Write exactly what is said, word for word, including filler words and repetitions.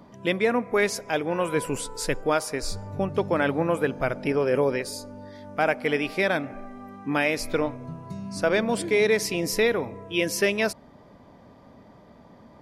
Le enviaron pues algunos de sus secuaces junto con algunos del partido de Herodes, para que le dijeran: Maestro, sabemos que eres sincero y enseñas